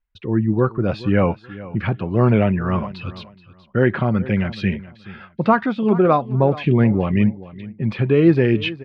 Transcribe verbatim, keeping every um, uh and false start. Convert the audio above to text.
or you work with S E O, you've had to learn it on your own. So it's a very common thing I've seen. We'll talk to us a little bit about multilingual. I mean, in today's age,